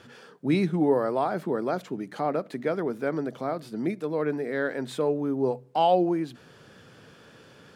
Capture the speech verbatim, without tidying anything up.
We who are alive, who are left, will be caught up together with them in the clouds to meet the Lord in the air, and so we will always